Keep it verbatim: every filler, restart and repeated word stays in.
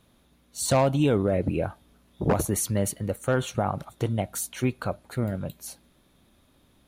Saudi Arabia was dismissed in the first round of the next three cup tournaments.